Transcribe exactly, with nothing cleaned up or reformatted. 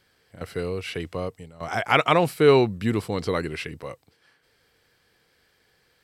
I feel shape up. You know, I I don't feel beautiful until I get a shape up.